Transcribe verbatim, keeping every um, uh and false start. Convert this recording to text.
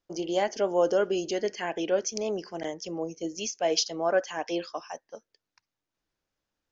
مدیریت را وادار به ایجاد تغییراتی نمی‌کنند که محیط زیست و اجتماع را تغییر خواهد داد.